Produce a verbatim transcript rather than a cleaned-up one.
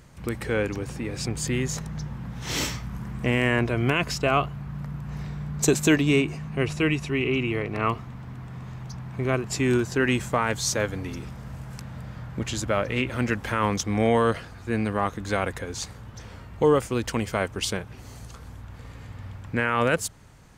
We could with the S M Cs, and I'm maxed out. It's at thirty-eight or thirty-three eighty right now. I got it to thirty-five seventy, which is about eight hundred pounds more than the Rock Exoticas, or roughly twenty-five percent. Now that's